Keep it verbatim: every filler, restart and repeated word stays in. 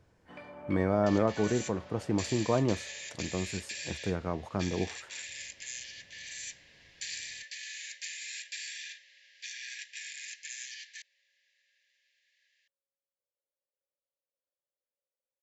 me va, me va a cubrir por los próximos cinco años. Entonces estoy acá buscando. Uf.